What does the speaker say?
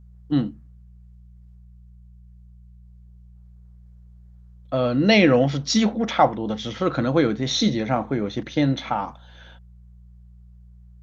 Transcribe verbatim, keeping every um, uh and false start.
嗯，呃，内容是几乎差不多的，只是可能会有一些细节上会有一些偏差。